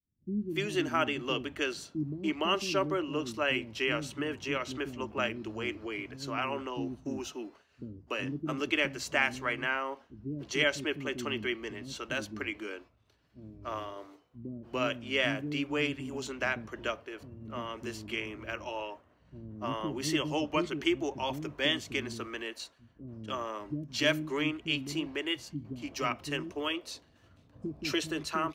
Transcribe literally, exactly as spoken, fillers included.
Fusion how they look, because Iman Shumpert looks like J R Smith, J R Smith looked like Dwayne Wade, so I don't know who's who. But I'm looking at the stats right now. J R Smith played twenty-three minutes, so that's pretty good. Um, but yeah, D Wade, he wasn't that productive um, this game at all. Uh, we see a whole bunch of people off the bench getting some minutes. Um, Jeff Green, eighteen minutes, he dropped ten points. Tristan Thompson